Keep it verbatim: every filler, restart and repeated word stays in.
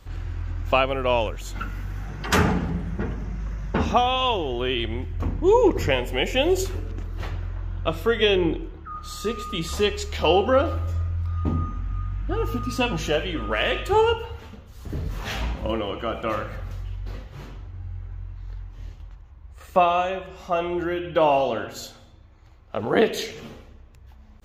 five hundred dollars. Holy, ooh, transmissions. A friggin' sixty-six Cobra. Not a fifty-seven Chevy ragtop? Oh no, it got dark. five hundred dollars. I'm rich.